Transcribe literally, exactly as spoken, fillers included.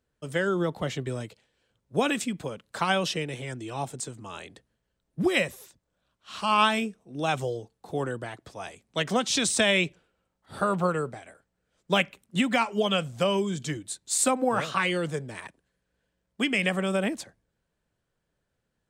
a very real question would be like, what if you put Kyle Shanahan, the offensive mind, with high-level quarterback play? Like, let's just say Herbert or better. Like, you got one of those dudes somewhere right. higher than that. We may never know that answer.